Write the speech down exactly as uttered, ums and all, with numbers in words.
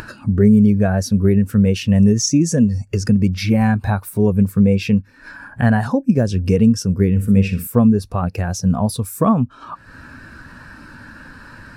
bringing you guys some great information. And this season is going to be jam-packed full of information. And I hope you guys are getting some great information from this podcast and also from